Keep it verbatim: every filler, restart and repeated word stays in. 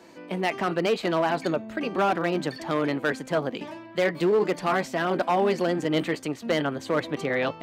and that combination allows them a pretty broad range of tone and versatility. Their dual guitar sound always lends an interesting spin on the source material,